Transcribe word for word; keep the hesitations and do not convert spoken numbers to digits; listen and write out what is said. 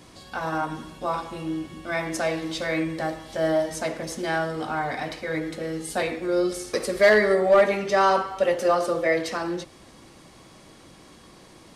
um, walking around site ensuring that the site personnel are adhering to site rules. It's a very rewarding job, but it's also very challenging.